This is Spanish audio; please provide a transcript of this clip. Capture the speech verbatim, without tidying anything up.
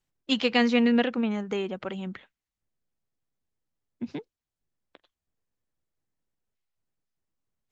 ¿Y qué canciones me recomiendas de ella, por ejemplo? Ujú.